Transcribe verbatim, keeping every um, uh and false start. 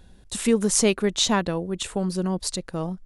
to feel the sacred shadow which forms an obstacle,